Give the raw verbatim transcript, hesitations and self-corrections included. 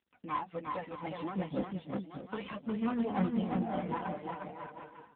Now for the destination, I have no idea.